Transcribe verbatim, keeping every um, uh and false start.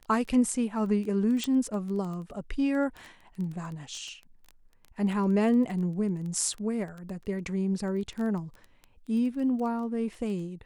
I can see how the illusions of love appear and vanish, and how men and women swear that their dreams are eternal, even while they fade.